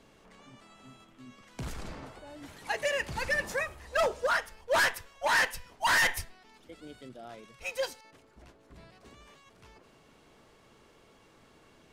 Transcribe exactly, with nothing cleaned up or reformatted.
I did it! I got a trip! No! What? What? What? What? Chick Nathan died. He just